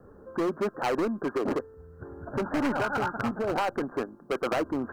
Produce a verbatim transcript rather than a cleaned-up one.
Gauge tight end position. Consider jumping T J Hawkinson with the Vikings